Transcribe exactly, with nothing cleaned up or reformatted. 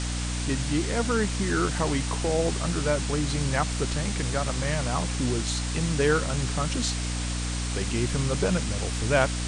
Did you ever hear how he crawled under that blazing naphtha tank and got a man out who was in there unconscious? They gave him the Bennett medal for that.